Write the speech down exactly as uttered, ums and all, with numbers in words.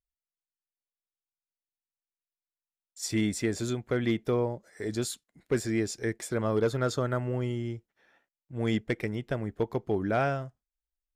Sí, sí, eso es un pueblito. Ellos, pues sí, es, Extremadura es una zona muy, muy pequeñita, muy poco poblada.